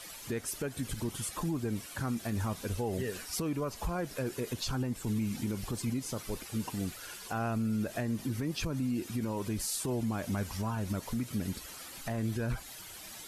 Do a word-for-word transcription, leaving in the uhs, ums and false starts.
they expect you to go to school, then come and help at home. Yes. So it was quite a, a challenge for me, you know, because he needs support. Um, and eventually, you know, they saw my, my drive, my commitment, and uh,